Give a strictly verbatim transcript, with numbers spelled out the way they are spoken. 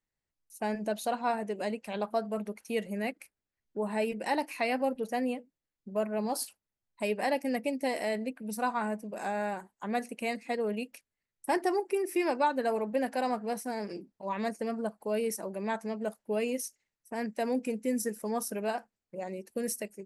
فانت بصراحة هتبقى ليك علاقات برضو كتير هناك، وهيبقى لك حياة برضو تانية بره مصر. هيبقى لك انك انت آه، ليك بصراحة هتبقى عملت كيان حلو ليك. فانت ممكن فيما بعد لو ربنا كرمك مثلا وعملت مبلغ كويس او جمعت مبلغ كويس، فانت ممكن تنزل في مصر بقى، يعني تكون استك-